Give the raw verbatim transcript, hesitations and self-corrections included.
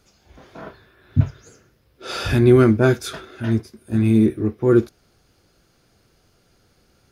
And he went back to, and he, and he reported